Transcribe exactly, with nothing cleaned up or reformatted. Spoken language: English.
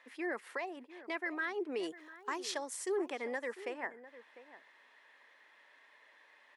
If you're afraid, never mind me. I shall soon get another fare.